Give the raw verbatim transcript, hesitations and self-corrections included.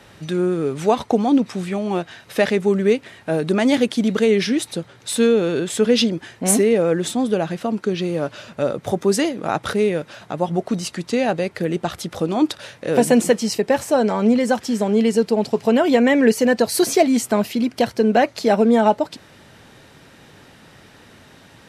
de voir comment nous pouvions faire évoluer euh, de manière équilibrée et juste ce, ce régime. Mmh. C'est euh, le sens de la réforme que j'ai euh, proposée, après euh, avoir beaucoup discuté avec les parties prenantes. Euh, enfin, ça ne satisfait personne, hein, ni les artisans, ni les auto-entrepreneurs. Il y a même le sénateur socialiste, hein, Philippe Kartenbach, qui a remis un rapport qui